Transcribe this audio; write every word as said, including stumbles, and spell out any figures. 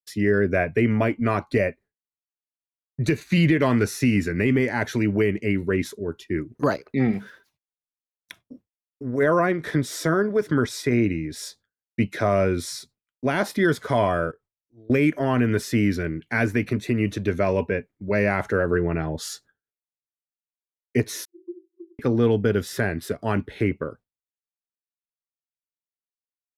year that they might not get defeated on the season. They may actually win a race or two. Right. Mm. Where I'm concerned with Mercedes, because last year's car, late on in the season, as they continued to develop it way after everyone else, it's a little bit of sense on paper.